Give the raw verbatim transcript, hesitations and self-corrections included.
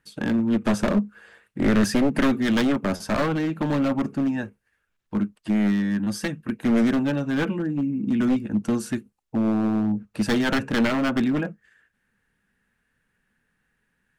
en el pasado. Y recién creo que el año pasado le di como la oportunidad. Porque, no sé, porque me dieron ganas de verlo y, y lo vi. Entonces, como quizá haya reestrenado una película.